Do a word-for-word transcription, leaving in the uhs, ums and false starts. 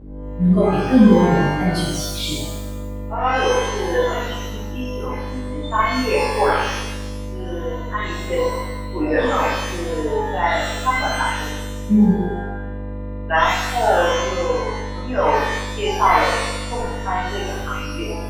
能够给更多人带去启示。我是一九四三年过来，是安理会委员嘛，是在香港打工。嗯，然后就朋友介绍了送餐这个行业，